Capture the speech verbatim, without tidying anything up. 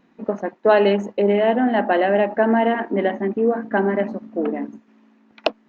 Los actuales heredaron la palabra cámara de las antiguas cámaras oscuras.